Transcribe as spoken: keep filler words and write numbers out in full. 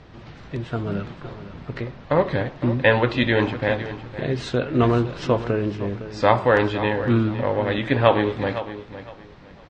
in some other. Okay. Okay. Mm. And what do you do in Japan? It's a normal software engineer. Software engineer. Mm. Oh wow! You can help me with my